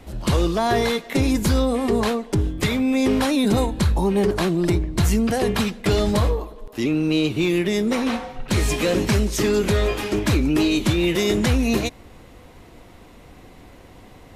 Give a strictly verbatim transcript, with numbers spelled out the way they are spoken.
भौला एकै जोड तिमी नै हौ on and only जिन्दगीको मोड तिमी हिँड्ने किस गर्दिन्छु रो तिमी हिँड्ने